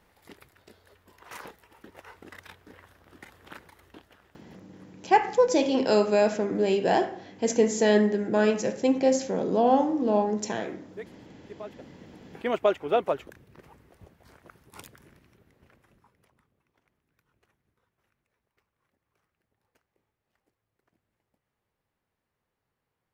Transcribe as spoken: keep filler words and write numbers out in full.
Capital taking over from labour has concerned the minds of thinkers for a long, long time.